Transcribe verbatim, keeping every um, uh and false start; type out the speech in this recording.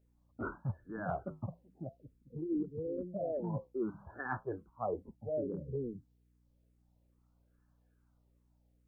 Yeah. He is packing pipe.